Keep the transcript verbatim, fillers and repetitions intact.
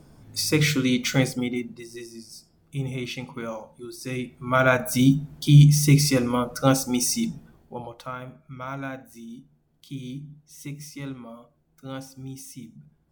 sexually transmitted diseases. In Haitian Creole, you say maladie qui sexuellement transmissible. One more time, maladie qui sexuellement transmissible.